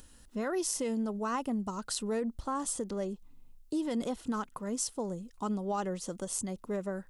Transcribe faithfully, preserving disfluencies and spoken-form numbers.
Very soon the wagon box rode placidly, even if not gracefully, on the waters of the Snake River.